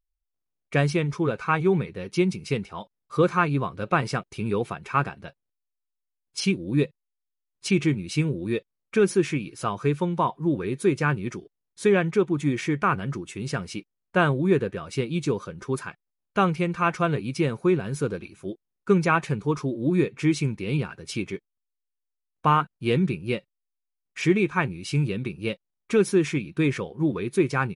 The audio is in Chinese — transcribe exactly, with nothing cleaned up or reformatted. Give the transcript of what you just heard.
展现出了它优美的肩颈线条，和它以往的扮相挺有反差感的。七吴越，气质女星吴越，这次是以《扫黑风暴》入围最佳女主。虽然这部剧是大男主群像戏，但吴越的表现依旧很出彩。当天她穿了一件灰蓝色的礼服，更加衬托出吴越知性典雅的气质。八严炳彦，实力派女星严炳彦，这次是以对手入围最佳女